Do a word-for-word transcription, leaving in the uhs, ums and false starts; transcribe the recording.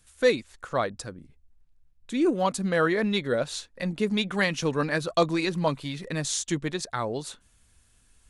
"Faith," cried Tubby, "do you want to marry a negress and give me grandchildren as ugly as monkeys and as stupid as owls?"